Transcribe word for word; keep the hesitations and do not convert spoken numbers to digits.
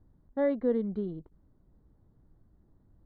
Very good indeed.